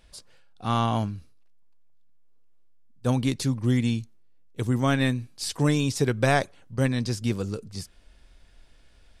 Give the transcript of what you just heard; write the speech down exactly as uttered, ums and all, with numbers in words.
Um, don't get too greedy. If we're running screens to the back, Brendan, just give a look. Just